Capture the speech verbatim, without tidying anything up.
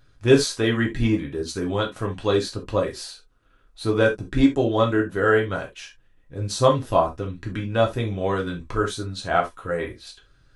This they repeated as they went from place to place, so that the people wondered very much, and some thought them to be nothing more than persons half crazed.